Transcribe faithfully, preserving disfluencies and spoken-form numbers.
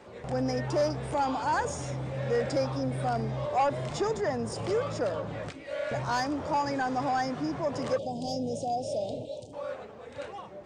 When they take from us, they're taking from our children's future. I'm calling on the Hawaiian people to get behind this also.